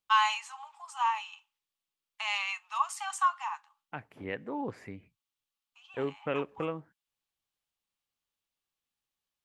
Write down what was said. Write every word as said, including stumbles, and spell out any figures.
Mas o mucunzá é doce ou salgado? Aqui é doce. E Eu, é, pelo, pelo,